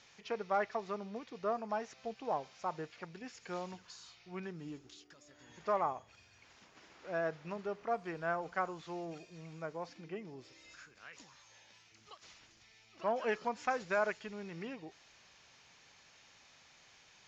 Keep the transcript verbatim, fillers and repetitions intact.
ele vai causando muito dano mais pontual, sabe? Ele fica beliscando o inimigo. Então lá, ó, é, não deu pra ver, né? O cara usou um negócio que ninguém usa. Então, ele, quando sai zero aqui no inimigo,